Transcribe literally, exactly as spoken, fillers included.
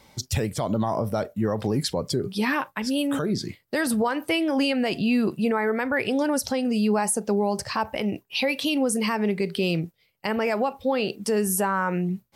take Tottenham out of that Europa League spot too. Yeah, I mean, it's crazy. There's one thing, Liam, that you, you know, I remember England was playing the U S at the World Cup and Harry Kane wasn't having a good game. And I'm like, at what point does um,